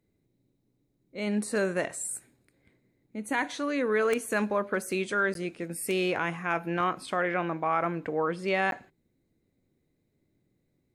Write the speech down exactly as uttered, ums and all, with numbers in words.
into this. It's actually a really simpler procedure. As you can see, I have not started on the bottom doors yet.